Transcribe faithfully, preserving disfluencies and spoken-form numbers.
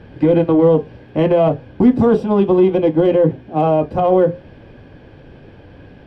good in the world. And uh, we personally believe in a greater uh, power